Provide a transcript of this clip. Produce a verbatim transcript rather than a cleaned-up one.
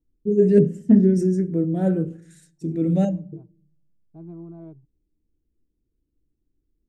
Yo, yo soy súper malo, súper malo. Lánzame una, a ver.